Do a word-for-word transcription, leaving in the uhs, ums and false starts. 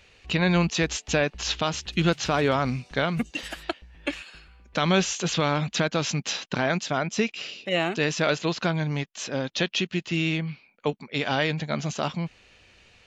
Wir kennen uns jetzt seit fast über zwei Jahren. Gell? Damals, das war zweitausenddreiundzwanzig, ja. Da ist ja alles losgegangen mit äh, ChatGPT, OpenAI und den ganzen Sachen.